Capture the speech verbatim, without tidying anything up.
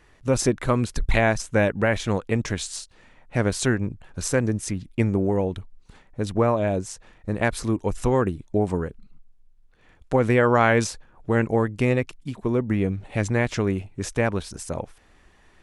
Thus it comes to pass that rational interests have a certain ascendancy in the world, as well as an absolute authority over it. For they arise where an organic equilibrium has naturally established itself.